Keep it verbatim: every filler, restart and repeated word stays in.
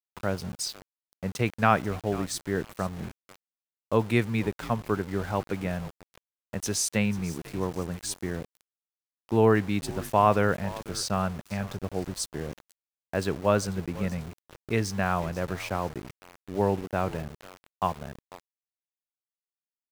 presence, and take not your Holy Spirit from me. O give me the comfort of your help again, and sustain me with your willing spirit. Glory be to the Father, and to the Son, and to the Holy Spirit, as it was in the beginning, is now, and ever shall be, world without end. Amen.